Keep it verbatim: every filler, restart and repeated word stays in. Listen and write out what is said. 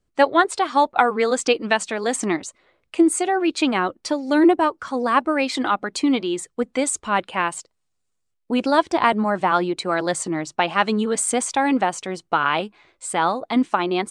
that wants to help our real estate investor listeners, consider reaching out to learn about collaboration opportunities with this podcast. We'd love to add more value to our listeners by having you assist our investors buy, sell, and finance